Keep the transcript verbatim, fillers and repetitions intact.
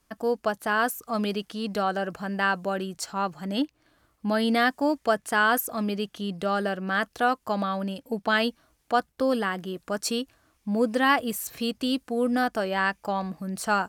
को पचास अमेरिकी डलरभन्दा बढी छ भने महिनाको पचास अमेरिकी डलर मात्र कमाउने उपाय पत्तो लागेपछि मुद्रास्फीति पूर्णतया कम हुन्छ।